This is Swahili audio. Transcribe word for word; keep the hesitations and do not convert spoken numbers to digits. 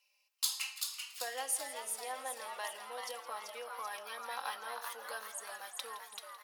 Farasi ni mnyama nambari moja kwa mbio kwa wanyama anaofuga Mzee Matovu.